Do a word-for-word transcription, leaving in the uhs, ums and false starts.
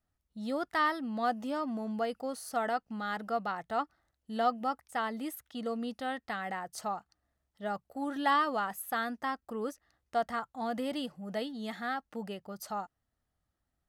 यो ताल मध्य मुम्बईको सडक मार्गबाट लगभग चालिस किलोमिटर टाढा छ र कुर्ला वा सान्ता क्रुज तथा अँधेरी हुँदै यहाँ पुगेको छ।